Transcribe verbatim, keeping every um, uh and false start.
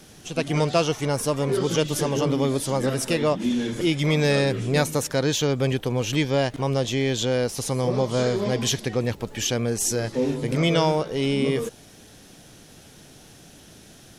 Przy takim montażu finansowym z budżetu samorządu województwa mazowieckiego i gminy miasta Skarysze będzie to możliwe. Mam nadzieję, że stosowną umowę w najbliższych tygodniach podpiszemy z gminą i